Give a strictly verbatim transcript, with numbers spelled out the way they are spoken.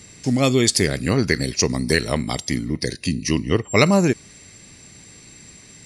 sumado este año al de Nelson Mandela, Martin Luther King junior o la madre